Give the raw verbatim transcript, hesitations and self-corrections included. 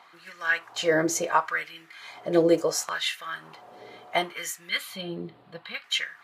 you like G R M C operating an illegal slush fund and is missing the picture.